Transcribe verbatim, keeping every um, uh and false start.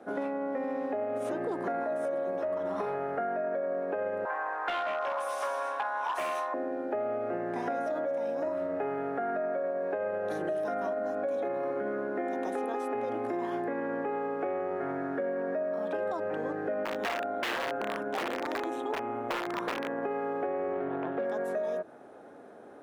すぐ我慢するんだから。大丈夫だよ。君が頑張ってるの私は知ってるから。ありがとうって当たり前でしょ。あ、私が辛い